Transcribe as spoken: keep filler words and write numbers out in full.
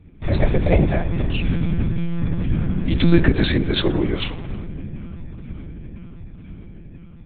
Desde hace treinta años. ¿Y tú de qué te sientes orgulloso?